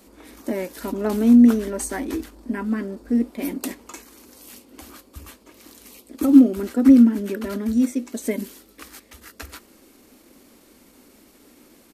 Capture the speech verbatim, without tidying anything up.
แต่ของเราไม่มีเราใส่น้ำมันพืชแทนจ้ะต้มหมูมันก็มีมันอยู่แล้วเนาะยี่สิบเปอร์เซ็นต์